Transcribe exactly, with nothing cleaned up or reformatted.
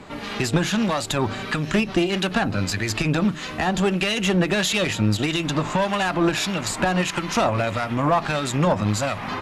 His mission was to complete the independence of his kingdom and to engage in negotiations leading to the formal abolition of Spanish control over Morocco's northern zone.